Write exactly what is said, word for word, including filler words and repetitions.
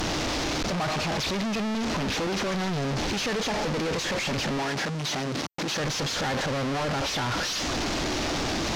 The market cap is three hundred eight point four four million dollars. Be sure to check the video description for more information. Be sure to subscribe to learn more about stocks.